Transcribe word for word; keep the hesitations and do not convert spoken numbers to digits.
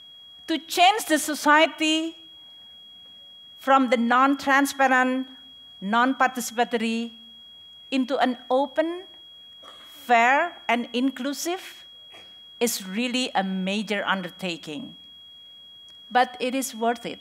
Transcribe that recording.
to change the society from the non-transparent, non-participatory into an open, fair, and inclusive is really a major undertaking. But it is worth it.